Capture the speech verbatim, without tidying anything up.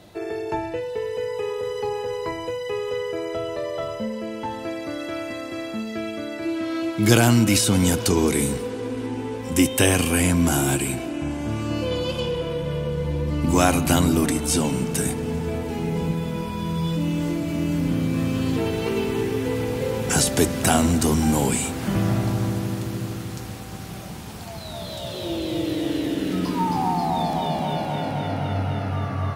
Grandi sognatori di terre e mari guardan l'orizzonte, aspettando noi.